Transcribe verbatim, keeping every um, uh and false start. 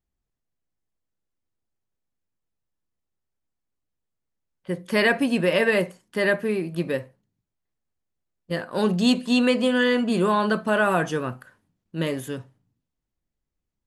Te- terapi gibi, evet, terapi gibi. Ya onu giyip giymediğin önemli değil. O anda para harcamak mevzu.